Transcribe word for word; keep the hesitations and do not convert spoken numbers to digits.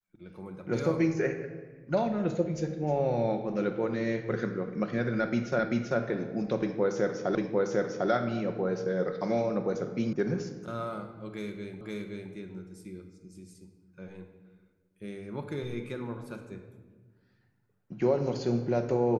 Le- Como el Los tapeo. toppings es... No, no, los toppings es como cuando le pones, por ejemplo, imagínate en una pizza, una pizza que el- un topping puede ser salami, puede ser salami, o puede ser jamón, o puede ser piña, ¿entiendes? Ah, ok, ok, ok, ok, entiendo, te sigo. Sí, sí, sí, está bien. Eh, ¿vos qué, qué almorzaste? Yo almorcé un plato